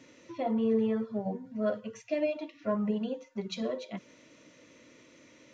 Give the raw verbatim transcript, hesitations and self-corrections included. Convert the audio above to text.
familial home were excavated from beneath the church and